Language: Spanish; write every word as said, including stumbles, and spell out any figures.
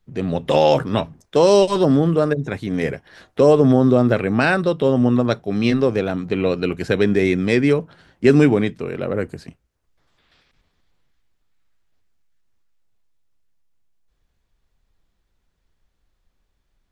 de motor, no. Todo mundo anda en trajinera, todo mundo anda remando, todo mundo anda comiendo de, la- de lo, de lo que se vende ahí en medio, y es muy bonito, eh, la verdad que sí.